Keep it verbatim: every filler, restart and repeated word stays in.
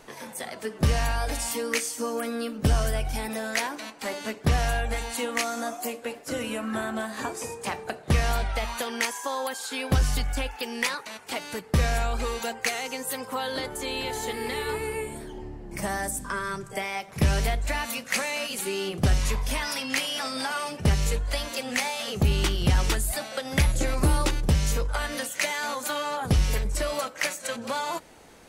Type of girl that you wish for when you blow that candle out. Type of girl that you wanna take back to your mama house. Type of girl that don't ask for what she wants, you taking out. Type of girl who got bag and some quality of Chanel. Cause I'm that girl that drives you crazy, but you can't leave me alone. Got you thinking maybe I was supernatural, but you under spells or looked into a crystal ball.